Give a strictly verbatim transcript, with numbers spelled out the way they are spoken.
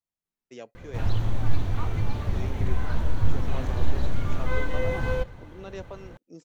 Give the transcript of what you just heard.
yapıyor yani. Dediğim gibi çok fazla hazır şampiyonlar var. Bunları yapan